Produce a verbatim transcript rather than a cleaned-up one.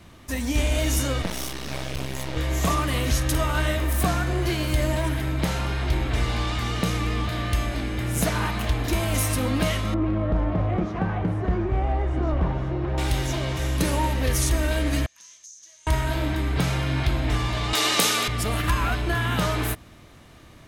Jesus, und ich träum von dir. Sag, gehst du mit mir? Ich heiße Jesus. Du bist schön wie Stern, so hautnah und